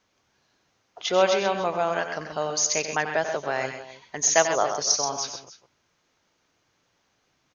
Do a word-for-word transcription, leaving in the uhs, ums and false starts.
Giorgio Moroder composed "Take My Breath Away" and several other songs.